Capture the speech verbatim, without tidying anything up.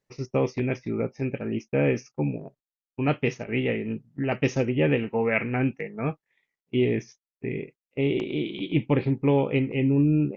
Estados y una ciudad centralista es como una pesadilla, y la pesadilla del gobernante, ¿no? Y este, e- y, y, por ejemplo, en, en un,